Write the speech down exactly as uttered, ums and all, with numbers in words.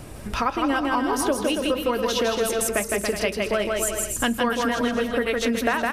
popping up almost a week before the show was expected to take place. Unfortunately, with predictions that